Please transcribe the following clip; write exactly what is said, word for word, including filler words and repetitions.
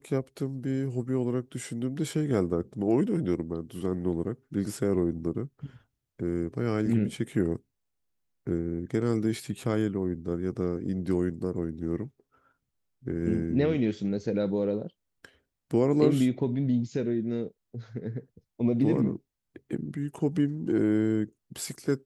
yaptığım bir hobi olarak düşündüğümde şey geldi aklıma. Oyun oynuyorum ben düzenli olarak. Bilgisayar oyunları. Ee, bayağı ilgimi Hı. çekiyor. Ee, genelde işte hikayeli oyunlar ya da indie oyunlar oynuyorum. Hı. Ne Ee, oynuyorsun mesela bu aralar? bu En aralar büyük hobin bilgisayar oyunu olabilir bu ara mi? en büyük hobim e, bisiklet